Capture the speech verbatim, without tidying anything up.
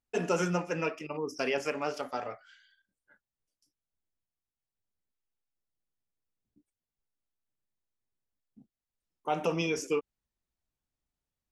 Entonces no, pues, no, aquí no me gustaría ser más chaparro. ¿Cuánto mides tú?